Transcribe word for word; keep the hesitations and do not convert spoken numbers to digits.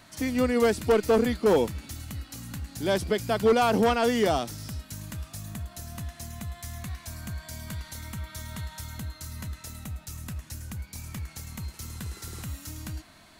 Team Universe Puerto Rico, la espectacular Juana Díaz.